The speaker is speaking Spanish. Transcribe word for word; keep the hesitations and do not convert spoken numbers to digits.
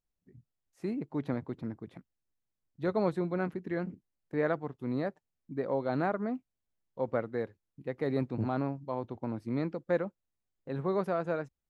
Sí, escúchame, escúchame, escúchame. Yo como soy un buen anfitrión, te da la oportunidad de o ganarme o perder. Ya quedaría en tus manos bajo tu conocimiento, pero el juego se va a basar así.